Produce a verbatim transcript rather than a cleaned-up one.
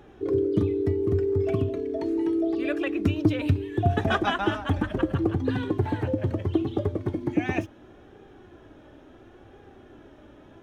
You look like a D J.